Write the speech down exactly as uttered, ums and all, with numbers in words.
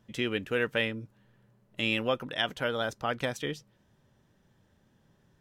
YouTube and Twitter fame, and welcome to Avatar: The Last Podcasters.